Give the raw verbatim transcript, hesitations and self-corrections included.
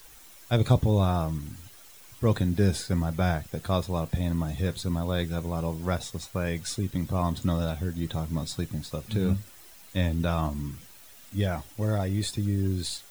I have a couple um, broken discs in my back that cause a lot of pain in my hips and my legs. I have a lot of restless legs, sleeping problems. I know that I heard you talking about sleeping stuff too. Mm-hmm. And um, yeah, where I used to use